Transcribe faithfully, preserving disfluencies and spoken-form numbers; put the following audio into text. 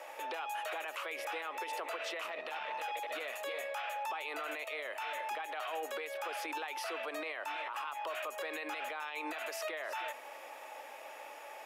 Up, got her face down, bitch, don't put your head up. Yeah, yeah, biting on the ear. Got the old bitch pussy like souvenir. I hop up up in a nigga, I ain't never scared.